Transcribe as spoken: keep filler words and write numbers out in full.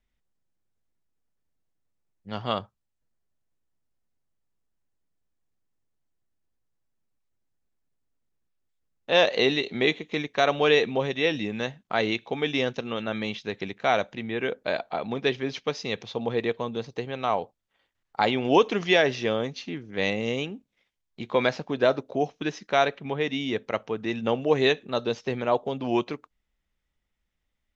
Aham. É, ele meio que aquele cara more- morreria ali, né? Aí, como ele entra no- na mente daquele cara, primeiro, é, a- muitas vezes, tipo assim, a pessoa morreria com a doença terminal. Aí um outro viajante vem e começa a cuidar do corpo desse cara que morreria, pra poder ele não morrer na doença terminal quando o outro.